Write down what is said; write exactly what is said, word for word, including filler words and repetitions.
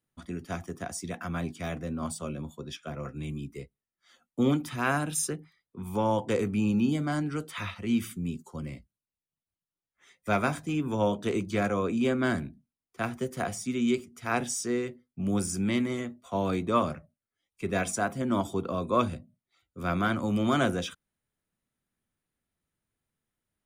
رو تحت تأثیر عملکرد ناسالم خودش قرار نمیده. اون ترس واقع بینی من رو تحریف میکنه و وقتی واقع گرایی من تحت تأثیر یک ترس مزمن پایدار که در سطح ناخودآگاهه و من عموما ازش